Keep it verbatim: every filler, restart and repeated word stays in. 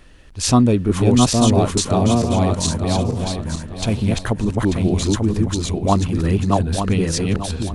The Sunday before starlight starts the lights of the hours, taking a couple of good horses with him, one he led, not one he